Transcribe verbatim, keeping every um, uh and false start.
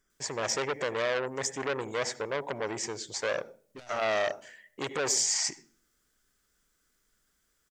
Se me hacía que tenía un estilo niñesco, ¿no? Como dices, o sea, ah, y pues